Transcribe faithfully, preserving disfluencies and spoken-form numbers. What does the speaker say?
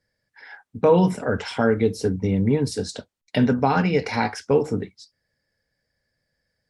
Both are targets of the immune system, and the body attacks both of these.